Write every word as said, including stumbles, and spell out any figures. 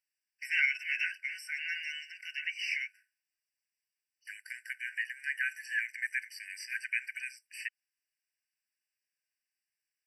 Yardım eder. Ama senden anladığım kadarıyla iş yok. Yok kanka, ben elimden geldiğince yardım ederim sana. Sadece ben de biraz şey...